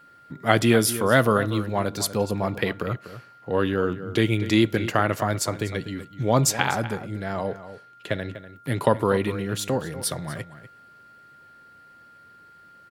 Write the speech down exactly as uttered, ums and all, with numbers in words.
ideas forever and you've wanted to spill them on paper, or you're digging deep and trying to find something that you once had that you now can in- incorporate into your story in some way.